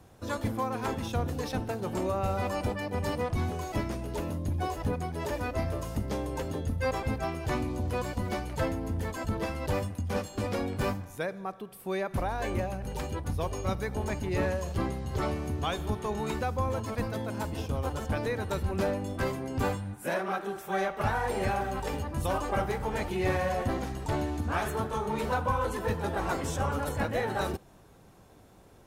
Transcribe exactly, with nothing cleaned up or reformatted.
Jogue fora, rabichola e deixa a tanga voar. Zé Matuto foi à praia só pra ver como é que é, mas voltou ruim da bola de ver tanta rabichola nas cadeiras das mulheres. Zé Matuto foi à praia só pra ver como é que é, mas voltou ruim da bola de ver tanta rabichola nas cadeiras das mulheres.